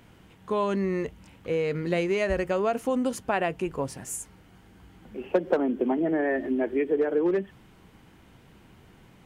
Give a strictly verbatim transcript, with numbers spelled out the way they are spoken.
con eh, la idea de recaudar fondos para qué cosas. Exactamente, mañana en la Arquidiócesis de Regules